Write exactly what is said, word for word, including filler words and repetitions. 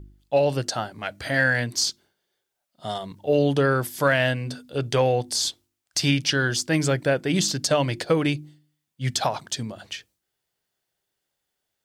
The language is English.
all the time. My parents, um, older friend, adults, teachers, things like that. They used to tell me, Cody, you talk too much.